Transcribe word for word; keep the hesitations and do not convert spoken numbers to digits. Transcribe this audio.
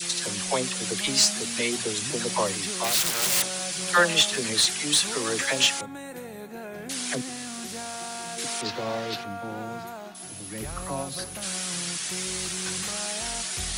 to point to the piece that made the dinner party possible, furnished an excuse for retrenchment. And cigars and bowls with a red cross.